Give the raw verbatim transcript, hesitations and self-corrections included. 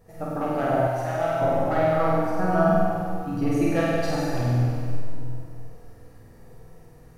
Esto protagonizada por Michael Shannon y Jessica Chastain.